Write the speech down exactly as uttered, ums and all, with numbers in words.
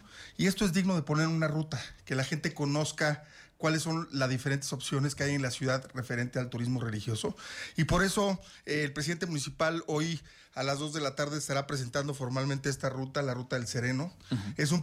Y esto es digno de poner en una ruta, que la gente conozca cuáles son las diferentes opciones que hay en la ciudad referente al turismo religioso. Y por eso eh, el presidente municipal hoy a las dos de la tarde estará presentando formalmente esta ruta, la Ruta del Sereno. Uh-huh. Es un